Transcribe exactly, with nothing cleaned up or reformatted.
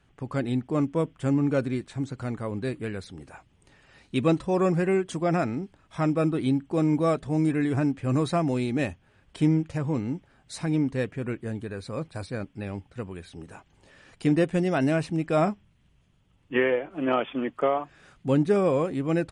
북한 인권법 전문가들이 참석한 가운데 열렸습니다. 이번 토론회를 주관한 한반도 인권과 통일을 위한 변호사 모임의 김태훈 상임대표를 연결해서 자세한 내용 들어보겠습니다. 김 대표님 안녕하십니까? 예, 안녕하십니까? 먼저 이번에